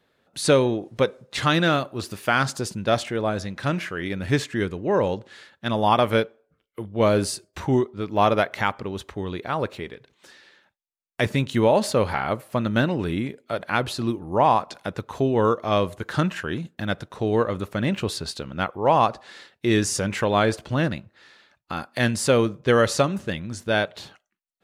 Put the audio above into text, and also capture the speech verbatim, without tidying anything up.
So, but China was the fastest industrializing country in the history of the world, and a lot of it was poor. A lot of that capital was poorly allocated. I think you also have fundamentally an absolute rot at the core of the country and at the core of the financial system, and that rot is centralized planning. Uh, and so there are some things that